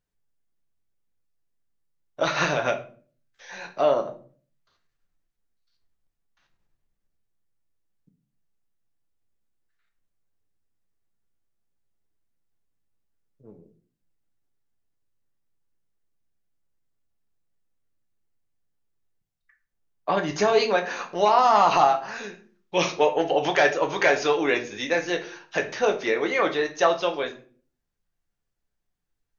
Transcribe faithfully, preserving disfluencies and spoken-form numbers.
嗯，嗯，哦，你教英文，哇，我我我我不敢我不敢说误人子弟，但是很特别。我因为我觉得教中文